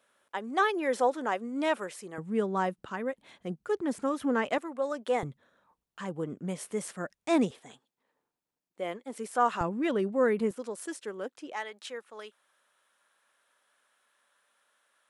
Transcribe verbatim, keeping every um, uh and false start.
I'm nine years old and I've never seen a real live pirate, and goodness knows when I ever will again. I wouldn't miss this for anything." Then, as he saw how really worried his little sister looked, he added cheerfully,